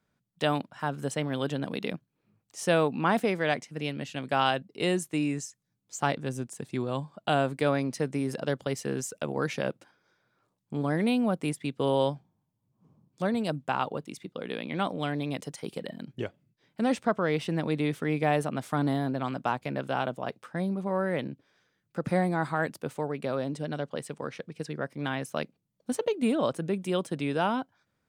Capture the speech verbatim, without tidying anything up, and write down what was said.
don't have the same religion that we do. So my favorite activity in Mission of God is these site visits, if you will, of going to these other places of worship, learning what these people, learning about what these people are doing. You're not learning it to take it in. Yeah. And there's preparation that we do for you guys on the front end and on the back end of that, of like praying before and preparing our hearts before we go into another place of worship, because we recognize like that's a big deal. It's a big deal to do that.